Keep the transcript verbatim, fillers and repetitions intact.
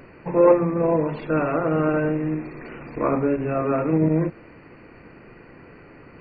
كل شيء وبجبروت